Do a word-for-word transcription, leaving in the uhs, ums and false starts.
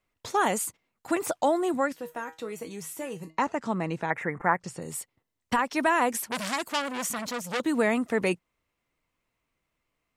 Plus, Quince only works with factories that use safe and ethical manufacturing practices. Pack your bags with high-quality essentials you'll be wearing for vacation.